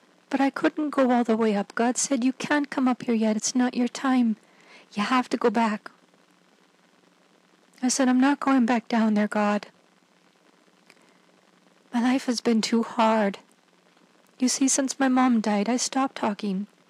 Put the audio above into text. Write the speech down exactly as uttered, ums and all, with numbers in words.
But I couldn't go all the way up. God said, you can't come up here yet. It's not your time. You have to go back. I said, I'm not going back down there, God. My life has been too hard. You see, since my mom died, I stopped talking.